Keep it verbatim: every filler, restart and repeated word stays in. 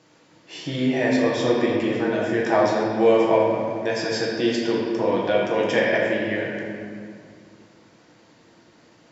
he has also been given A few thousand worth of necessities to pro the project every year